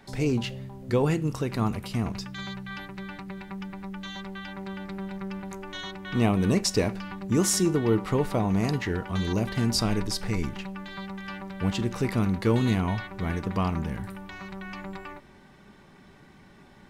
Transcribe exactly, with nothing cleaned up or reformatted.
page, go ahead and click on Account. Now in the next step, you'll see the word Profile Manager on the left-hand side of this page. I want you to click on Go Now right at the bottom there.